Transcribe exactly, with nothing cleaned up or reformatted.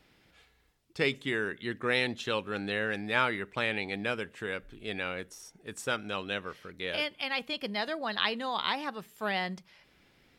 take your, your grandchildren there, and now you're planning another trip. You know, it's it's something they'll never forget. And and I think another one, I know I have a friend